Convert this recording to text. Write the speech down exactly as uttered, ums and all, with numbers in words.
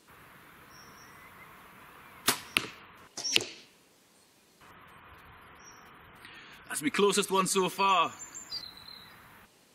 That's my closest one so far.